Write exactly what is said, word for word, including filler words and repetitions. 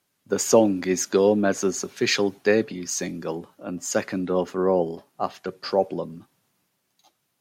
The song is Gomez's official debut single and second overall after "Problem".